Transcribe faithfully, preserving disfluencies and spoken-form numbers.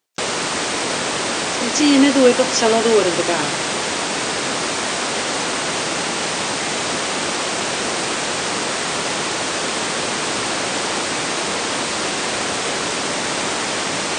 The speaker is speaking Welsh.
Sgen ti un neu ddwy botel o ddŵr yn dy gar?